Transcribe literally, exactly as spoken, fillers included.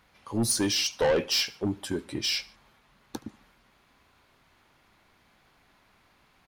Russisch, Deutsch und Türkisch.